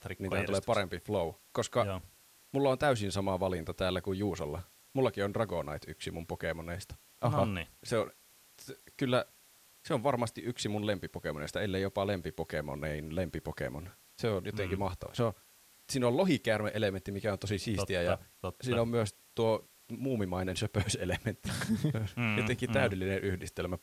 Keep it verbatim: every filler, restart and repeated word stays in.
niin tähän tulee parempi flow. Koska Joo. mulla on täysin sama valinta täällä kuin Juusolla. Mullakin on Dragonite yksi mun Pokemoneista. Aha, no niin. Se on, se, kyllä se on varmasti yksi mun lempipokemoneista, ellei jopa lempipokemonein lempipokemon. Se on jotenkin mm. mahtava. Se on, siinä on lohikäärme-elementti, mikä on tosi siistiä, totta, ja totta. Siinä on myös tuo muumimainen söpöyselementti. mm, jotenkin täydellinen mm. yhdistelmä.